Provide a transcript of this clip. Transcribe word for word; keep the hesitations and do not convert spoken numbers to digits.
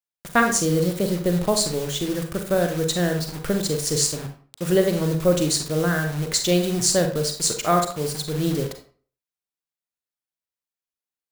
Fancied that if it had been possible, she would have preferred a return to the primitive system of living on the produce of the land and exchanging the surplus for such articles as were needed.